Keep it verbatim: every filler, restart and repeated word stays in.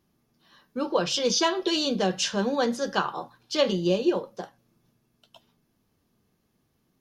如果是相对应的纯文字稿，这里也有的。